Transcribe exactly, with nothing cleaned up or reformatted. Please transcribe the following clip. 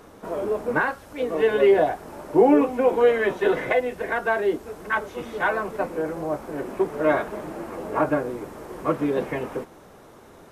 მასპინძელია გულს უღვივის ხელის ღადარი კაცი სალამსაც ვერ მოასწრებს უფრო ღადარი მოდი რა ჩვენი